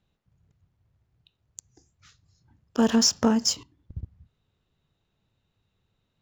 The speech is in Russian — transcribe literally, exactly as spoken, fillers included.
пора спать